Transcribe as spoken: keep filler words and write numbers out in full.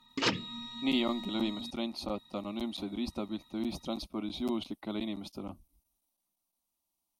Nii ongi levimas trend saata anonüümseid riistapilte ühistranspordis juhuslikele inimestele.